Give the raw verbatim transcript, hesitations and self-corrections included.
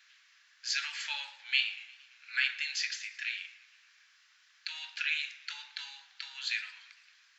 zero four May nineteen sixty-three, two three two two two zero.